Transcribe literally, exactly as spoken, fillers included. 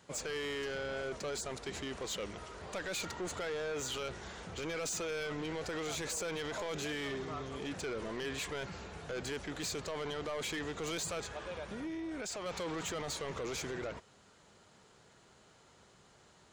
Więcej to jest nam w tej chwili potrzebne. Taka siatkówka jest, że, że nieraz mimo tego, że się chce, nie wychodzi i tyle. No, mieliśmy dwie piłki setowe, nie udało się ich wykorzystać i Resowia to obróciła na swoją korzyść i wygrali.